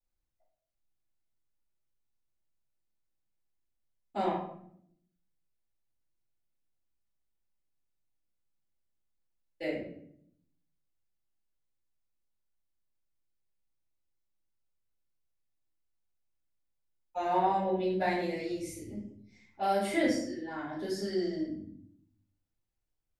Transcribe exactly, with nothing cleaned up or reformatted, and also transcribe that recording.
嗯，对，哦，我明白你的意思。呃，确实啦，就是